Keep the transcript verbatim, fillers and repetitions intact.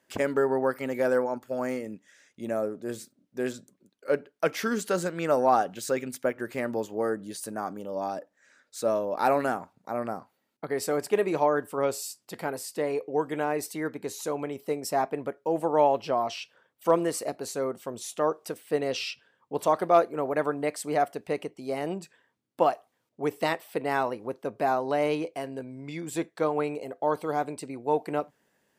Kimber were working together at one point, and you know, there's there's a, a truce doesn't mean a lot, just like Inspector Campbell's word used to not mean a lot. So I don't know. I don't know. Okay, so it's going to be hard for us to kind of stay organized here because so many things happen. But overall, Josh, from this episode, from start to finish, we'll talk about, you know, whatever Knicks we have to pick at the end. But with that finale, with the ballet and the music going and Arthur having to be woken up,